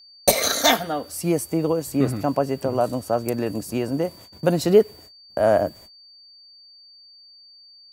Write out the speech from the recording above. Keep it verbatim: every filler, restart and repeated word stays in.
анау съезд дейді ғой, съезд композиторлардың, сазгерлердің съезінде бірінші рет